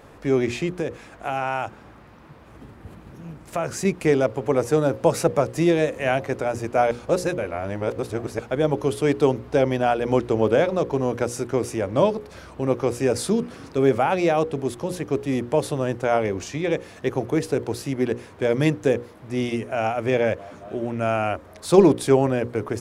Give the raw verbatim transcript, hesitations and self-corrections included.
più riuscite a far sì che la popolazione possa partire e anche transitare. Abbiamo costruito un terminale molto moderno con una corsia nord, una corsia sud, dove vari autobus consecutivi possono entrare e uscire, e con questo è possibile veramente di uh, avere una soluzione per questi